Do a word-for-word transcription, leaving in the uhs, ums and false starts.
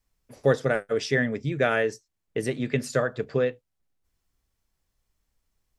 of course, what I was sharing with you guys is that you can start to put